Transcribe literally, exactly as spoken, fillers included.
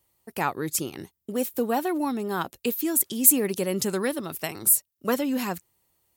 Workout routine. With the weather warming up, it feels easier to get into the rhythm of things. Whether you have